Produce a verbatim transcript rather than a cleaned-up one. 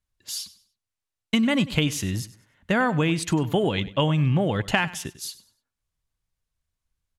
In many cases, there are ways to avoid owing more taxes.